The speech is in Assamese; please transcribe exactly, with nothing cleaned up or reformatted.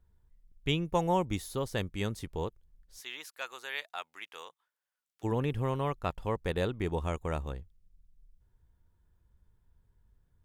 পিং পঙৰ বিশ্ব চেম্পিয়নশ্বিপত চিৰিচ কাগজেৰে আবৃত পুৰণি ধৰণৰ কাঠৰ পেডেল ব্যৱহাৰ কৰা হয়।